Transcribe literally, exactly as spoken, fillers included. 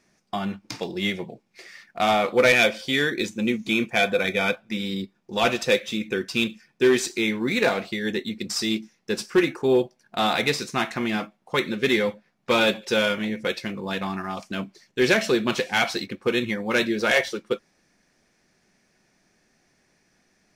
unbelievable. Uh, what I have here is the new gamepad that I got, the Logitech G thirteen. There's a readout here that you can see that's pretty cool. Uh, I guess it's not coming up quite in the video, but uh, maybe if I turn the light on or off. No. There's actually a bunch of apps that you can put in here. And what I do is I actually put